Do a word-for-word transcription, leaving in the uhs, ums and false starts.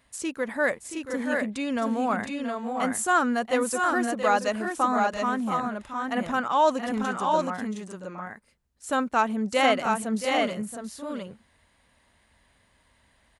Secret hurt, secret till hurt, he could do no more, do no more. And some that there and was a curse abroad that had fallen upon him, upon and upon all the kindreds of the kindreds of the mark. Some thought him dead, some and some dead, and some swooning.